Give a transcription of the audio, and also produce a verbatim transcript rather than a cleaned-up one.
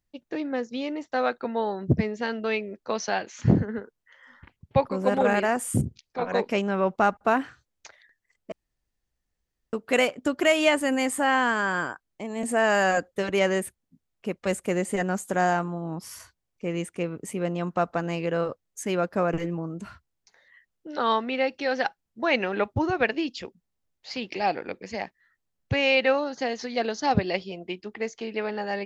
Perfecto, y más bien estaba como pensando en cosas poco Cosas comunes, raras, ahora poco, que hay nuevo papa. ¿Tú cre- tú creías en esa, en esa teoría de s- que pues que decía Nostradamus, que dice que si venía un papa negro se iba a acabar el mundo? no, mira que, o sea, bueno, lo pudo haber dicho, sí, claro, lo que sea, pero, o sea, eso ya lo sabe la gente, ¿y tú crees que le van a dar